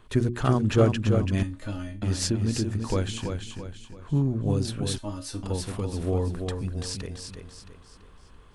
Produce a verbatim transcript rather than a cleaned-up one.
To the calm judgment of mankind is submitted the question, who was responsible for the war between the states?